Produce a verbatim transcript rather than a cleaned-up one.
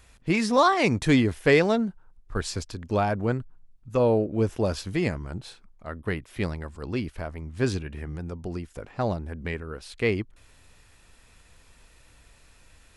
"He's lying to you, Phelan," persisted Gladwin, though with less vehemence, a great feeling of relief having visited him in the belief that Helen had made her escape.